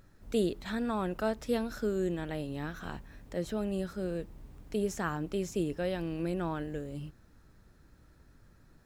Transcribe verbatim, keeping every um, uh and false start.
ติถ้านอนก็เที่ยงคืนอะไรอย่างเงี้ยค่ะแต่ช่วงนี้คือตีสามตีสี่ก็ยังไม่นอนเลย